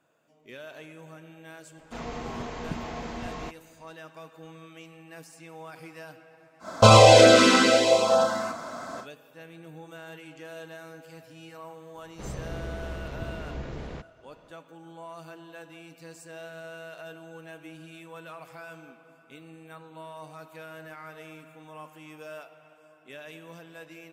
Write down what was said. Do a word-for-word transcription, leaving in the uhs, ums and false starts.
يا أيها الناس اتقوا ربكم الذي خلقكم من نفس واحدة وبث منهما رجالا كثيرا ونساء واتقوا الله الذي تساءلون به والأرحام إن الله كان عليكم رقيبا. يا أيها الذين